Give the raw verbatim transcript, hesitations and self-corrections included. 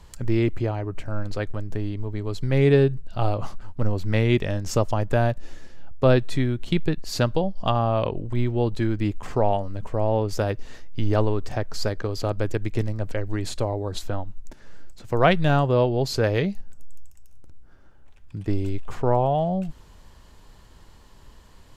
the A P I returns like when the movie was made, uh, when it was made and stuff like that. But to keep it simple, uh, we will do the crawl, and the crawl is that yellow text that goes up at the beginning of every Star Wars film. So for right now, though, we'll say the crawl